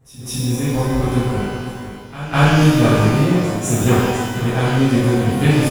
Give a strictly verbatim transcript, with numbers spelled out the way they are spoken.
Utiliser votre protocole. Amener de l'avenir, c'est bien, mais amener des données vérifiées.